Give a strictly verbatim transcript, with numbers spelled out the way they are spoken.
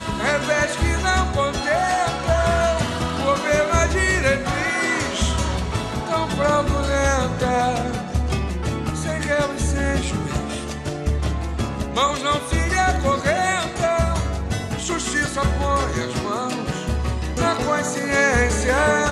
Revés que não contemplam governo diretriz tão fraudulenta, sem réu e sem juiz. Mãos não se acorrentam, justiça põe as mãos na consciência.